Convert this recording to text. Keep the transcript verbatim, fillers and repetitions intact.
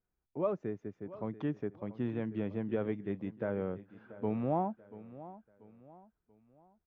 Ouais, c'est c'est c'est tranquille, c'est tranquille. J'aime bien, j'aime bien avec des détails. euh. Bon, moi,